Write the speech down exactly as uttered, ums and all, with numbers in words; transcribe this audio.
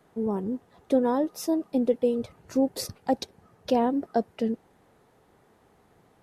one, Donaldson entertained troops at Camp Upton.